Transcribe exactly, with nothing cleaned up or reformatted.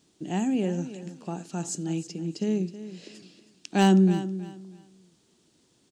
areas. I think are quite fascinating too. Um,